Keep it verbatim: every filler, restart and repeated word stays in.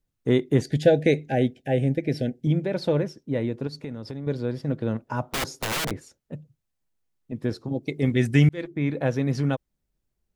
Eh, he escuchado que hay, hay gente que son inversores y hay otros que no son inversores, sino que son apostadores. Entonces, como que en vez de invertir, hacen es una...